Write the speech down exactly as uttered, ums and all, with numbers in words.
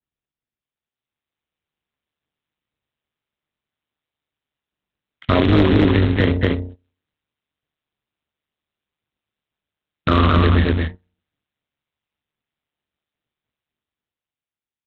아, 네네. 아, 네네네.